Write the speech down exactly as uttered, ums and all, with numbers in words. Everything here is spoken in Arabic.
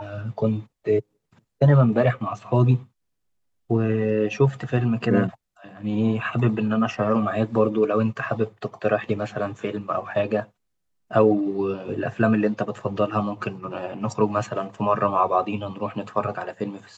كنت في السينما امبارح مع أصحابي، وشفت فيلم كده. مم. يعني إيه، حابب إن أنا أشيره معاك برضو لو أنت حابب تقترح لي مثلا فيلم أو حاجة، أو الأفلام اللي أنت بتفضلها. ممكن نخرج مثلا في مرة مع بعضينا نروح نتفرج على فيلم في